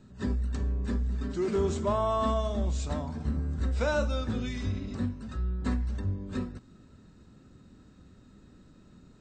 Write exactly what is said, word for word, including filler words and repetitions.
tout doucement sans faire de bruit.